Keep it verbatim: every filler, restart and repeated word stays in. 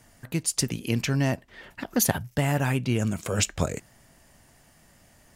Markets to the internet, that was a bad idea in the first place.